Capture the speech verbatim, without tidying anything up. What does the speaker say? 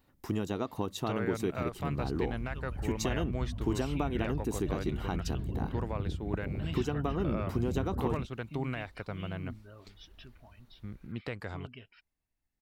부녀자가 거처하는 곳을 가리키는 말로 규자는 도장방이라는 뜻을 가진 한자입니다. 도장방은 부녀자가 거... turvallisuuden tunne ehkä tämmöinen, mitenköhän